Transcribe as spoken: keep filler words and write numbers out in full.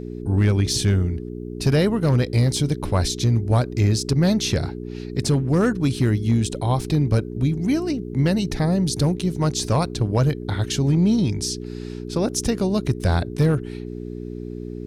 really soon. Today we're going to answer the question, what is dementia? It's a word we hear used often, but we really many times don't give much thought to what it actually means. So let's take a look at that. There